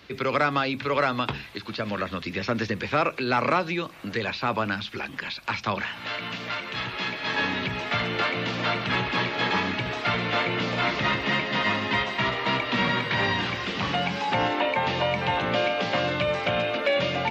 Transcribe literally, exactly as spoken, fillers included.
Programa y programa, escuchamos las noticias. Antes de empezar, la radio de las sábanas blancas. Hasta ahora.